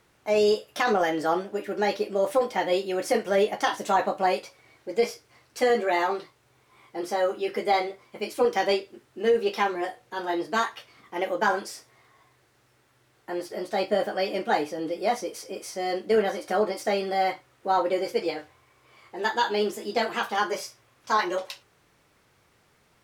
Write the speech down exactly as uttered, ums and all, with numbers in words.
a camera lens on, which would make it more front heavy, you would simply attach the tripod plate with this turned around, and so you could then, if it's front heavy, move your camera and lens back and it will balance and, and stay perfectly in place. And yes, it's, it's um, doing as it's told, and it's staying there while we do this video. And that, that means that you don't have to have this tightened up